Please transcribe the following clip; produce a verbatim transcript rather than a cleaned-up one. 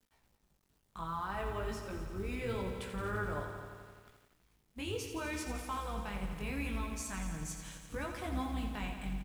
I was a real turtle. These words were followed by a very long silence, broken only by an